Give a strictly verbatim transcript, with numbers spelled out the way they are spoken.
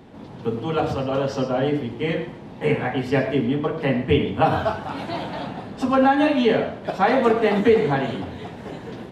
Betullah saudara-saudari fikir, eh Rais Yatim ni berkempen lah. Sebenarnya iya, saya berkempen hari ini.